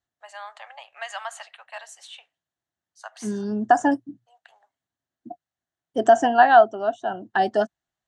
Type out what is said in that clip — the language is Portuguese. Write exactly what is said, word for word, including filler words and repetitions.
Mas eu não terminei. Mas é uma série que eu quero assistir. Só preciso Hum, tá sendo... de um tempinho. Tá sendo legal, eu tô gostando. Aí tô